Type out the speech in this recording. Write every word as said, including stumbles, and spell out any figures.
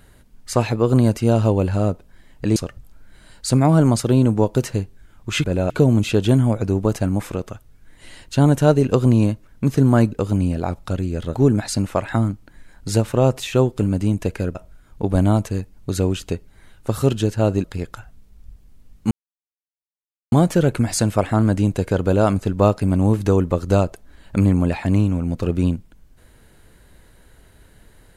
صاحب أغنية ياها والهاب اللي صر سمعوها المصريين بوقتها وشكوا من شجنها وعذوبتها المفرطة. كانت هذه الأغنية مثل ما يقول أغنية العبقرية الرجول محسن فرحان زفرات شوق المدينة كربلاء وبناته وزوجته، فخرجت هذه الدقيقة. ما ترك محسن فرحان مدينة كربلاء مثل باقي من وفدوا لبغداد من الملحنين والمطربين.